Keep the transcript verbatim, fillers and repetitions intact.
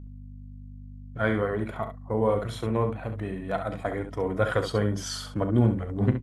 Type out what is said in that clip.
ايوه، أيوة، ليك حق. هو كريستيانو رونالدو بيحب يعقد حاجات، هو بيدخل ساينس، مجنون مجنون.